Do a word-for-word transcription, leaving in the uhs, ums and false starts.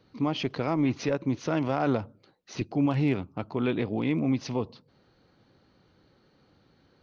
מה שקרה מיציאת מצרים והלאה, סיכום מהיר, הכולל אירועים ומצוות.